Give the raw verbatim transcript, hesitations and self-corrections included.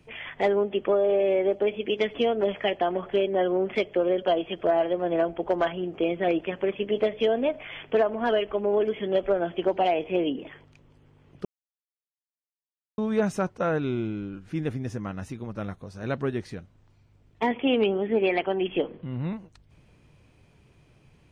algún tipo de, de precipitación. No descartamos que en algún sector del país se pueda dar de manera un poco más intensa dichas precipitaciones, pero vamos a ver cómo evoluciona el pronóstico para ese día. Lluvias hasta el fin de fin de semana, así como están las cosas, es la proyección. Así mismo sería la condición. Uh-huh.